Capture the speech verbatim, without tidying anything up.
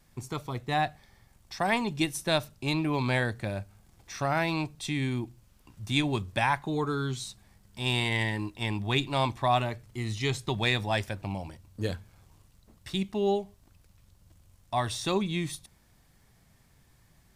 and stuff like that, trying to get stuff into America, trying to deal with back orders and and waiting on product is just the way of life at the moment. Yeah. People are so used